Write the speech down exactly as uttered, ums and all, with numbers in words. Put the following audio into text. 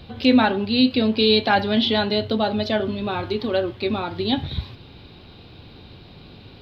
के मारूंगी क्योंकि ताजवंश आंदे तो बाद मैं झाड़ू नहीं मारती, थोड़ा रुक के मारती हाँ।